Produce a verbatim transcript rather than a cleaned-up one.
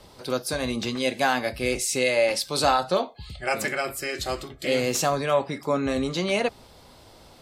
Congratulazioni all'ingegner Ganga che si è sposato. Grazie, grazie, ciao a tutti. E siamo di nuovo qui con l'ingegnere.